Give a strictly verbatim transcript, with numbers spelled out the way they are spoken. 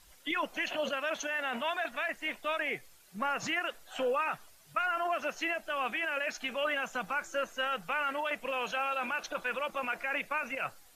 И отлично завършване на номер двадесет и втори Мазир Сола. два на нула за синята лавина. Левски води на Сапак с два на нула и продължава да мачка в Европа, макар и в Азия.